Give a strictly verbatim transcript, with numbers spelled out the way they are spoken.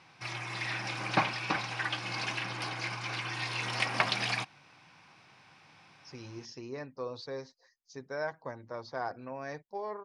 Sí, sí, entonces, si te das cuenta, o sea, no es por